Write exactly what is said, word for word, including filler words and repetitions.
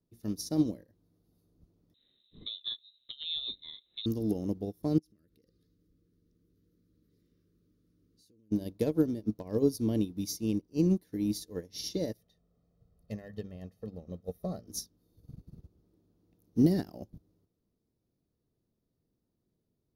from somewhere. From the loanable funds market. So when the government borrows money, we see an increase or a shift in our demand for loanable funds. Now,